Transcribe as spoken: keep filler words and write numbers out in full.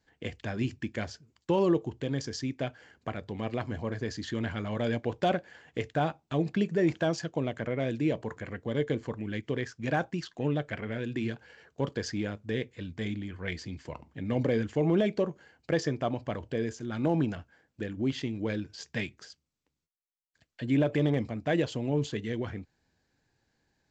estadísticas, todo lo que usted necesita para tomar las mejores decisiones a la hora de apostar está a un clic de distancia con la Carrera del Día, porque recuerde que el Formulator es gratis con la Carrera del Día, cortesía del Daily Racing Form. En nombre del Formulator, presentamos para ustedes la nómina del Wishing Well Stakes. Allí la tienen en pantalla, son once yeguas en